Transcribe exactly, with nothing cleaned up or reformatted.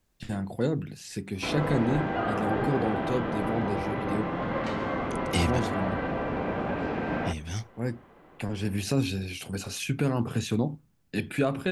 Ce qui est incroyable, c'est que chaque année, il est encore dans le top des ventes des jeux vidéo. Eh Franchement, ben, j'ai- eh ben. ouais, quand j'ai vu ça, j'ai je trouvais ça super impressionnant. Et puis après,